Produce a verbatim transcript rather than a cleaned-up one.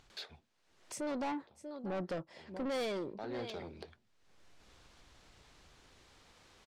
츠노다? 츠노다? 맞아. 근데 빨리 할 줄 알았는데.